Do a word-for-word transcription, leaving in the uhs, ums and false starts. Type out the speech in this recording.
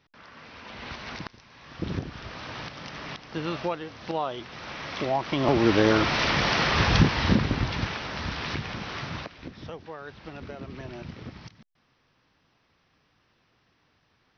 This is what it's like walking over there. So far it's been about a minute.